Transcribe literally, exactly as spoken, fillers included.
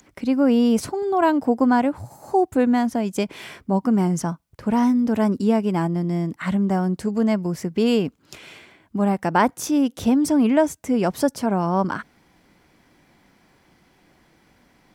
그리고 이 송노란 고구마를 호호 불면서 이제 먹으면서 도란도란 이야기 나누는 아름다운 두 분의 모습이 뭐랄까 마치 갬성 일러스트 엽서처럼